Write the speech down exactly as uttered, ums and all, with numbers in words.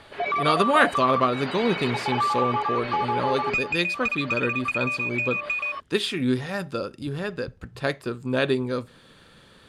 You know, the more I've thought about it, the goalie thing seems so important. You know, like they, they expect to be better defensively, but this year you had the you had that protective netting of